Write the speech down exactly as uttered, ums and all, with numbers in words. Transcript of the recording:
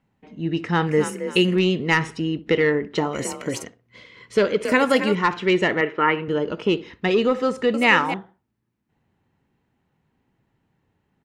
you become this angry, nasty, bitter, jealous, jealous. person. So it's so kind of it's like kind you of- have to raise that red flag and be like, okay, my ego feels good now.